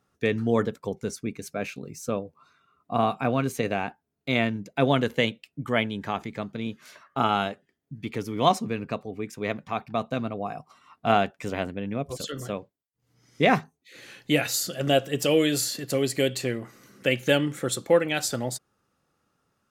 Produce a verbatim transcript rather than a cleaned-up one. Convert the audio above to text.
been more difficult this week, especially. So uh, I want to say that. And I want to thank Grinding Coffee Company uh, because we've also been in a couple of weeks, so we haven't talked about them in a while because uh, there hasn't been a new episode. Oh, so yeah. Yes. And that it's always, it's always good to thank them for supporting us and also